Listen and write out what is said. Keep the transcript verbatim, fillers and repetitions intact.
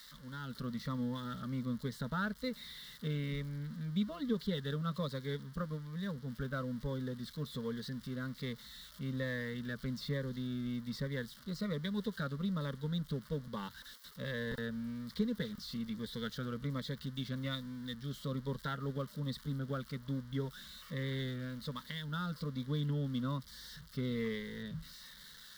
un altro diciamo amico in questa parte. E, mh, vi voglio chiedere una cosa, che proprio vogliamo completare un po' il discorso, voglio sentire anche il, il pensiero di, di Xavier. Xavier, abbiamo toccato prima l'argomento Pogba, eh, che ne pensi di questo calciatore? Prima c'è chi dice andiamo, è giusto riportarlo, qualcuno esprime qualche dubbio, eh, insomma è un altro di quei nomi, no? che